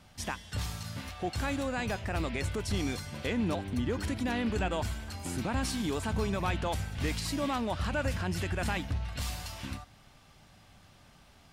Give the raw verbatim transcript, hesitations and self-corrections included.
した北海道大学からのゲストチーム縁の魅力的な演舞など素晴らしいよさこいの舞と歴史ロマンを肌で感じてください。